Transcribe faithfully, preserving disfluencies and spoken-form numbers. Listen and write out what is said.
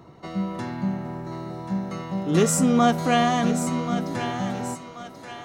Listen, my friend, listen, my friend.